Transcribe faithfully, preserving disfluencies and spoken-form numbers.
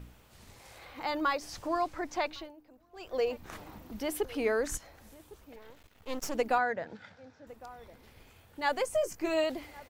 and my squirrel protection completely disappears into the garden. Now this is good